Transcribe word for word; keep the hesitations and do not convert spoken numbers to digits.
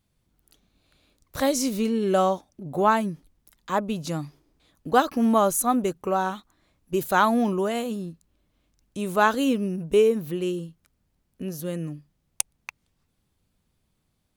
Treichville lo Gouagne, Abidjan. Gouakoumor Sambecloa befa unlouei. Ivoire m'be vle nzwenu.